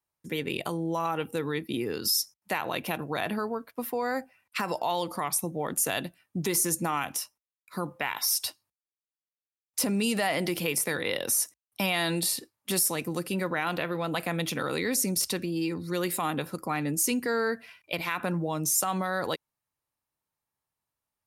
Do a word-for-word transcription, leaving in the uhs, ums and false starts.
Bailey, a lot of the reviews that like had read her work before have all across the board said this is not her best. To me, that indicates there is. And just like looking around, everyone, like I mentioned earlier, seems to be really fond of Hook, Line, and Sinker. It happened one summer. Like